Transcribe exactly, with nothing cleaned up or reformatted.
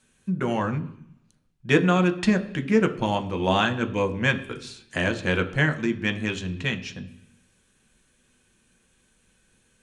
Dorn did not attempt to get upon the line above Memphis, as had apparently been his intention.